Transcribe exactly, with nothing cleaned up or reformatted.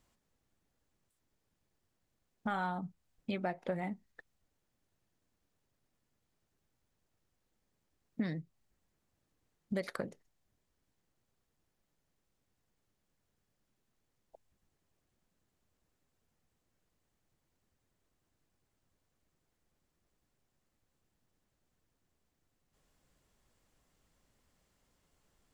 हाँ, ये बात तो है। हम्म। बिल्कुल।